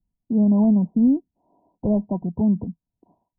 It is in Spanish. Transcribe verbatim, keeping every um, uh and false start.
Y uno, bueno, sí, pero ¿hasta qué punto?